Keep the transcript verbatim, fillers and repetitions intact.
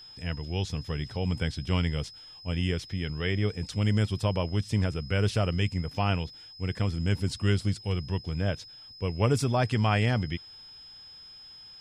Amber Wilson, Freddie Coleman, thanks for joining us on E S P N Radio. In twenty minutes, we'll talk about which team has a better shot of making the finals when it comes to the Memphis Grizzlies or the Brooklyn Nets. But what is it like in Miami?